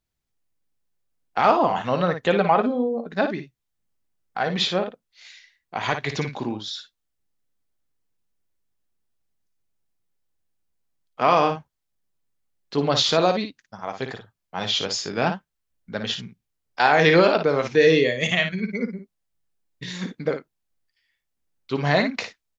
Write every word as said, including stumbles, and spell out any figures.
اه احنا قلنا نتكلم عربي واجنبي. اي مش فارق. حاج توم كروز. اه توماس شلبي على فكرة، معلش بس ده، ده مش، ايوه ده مبدئيا يعني. ده توم هانك.